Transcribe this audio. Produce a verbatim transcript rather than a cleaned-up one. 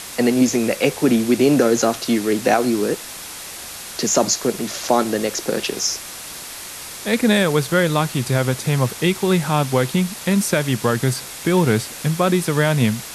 and then using the equity within those after you revalue it to subsequently fund the next purchase. Ekaner was very lucky to have a team of equally hardworking and savvy brokers, builders and buddies around him